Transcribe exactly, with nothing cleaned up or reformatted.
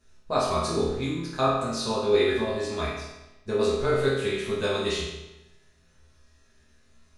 Last month too, he would cut and saw the way with all his might. There was a perfect reach with them addition.